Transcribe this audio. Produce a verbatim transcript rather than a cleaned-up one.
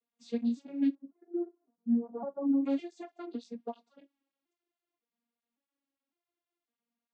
Ce livre, nous avons envoyé certains de ses portraits.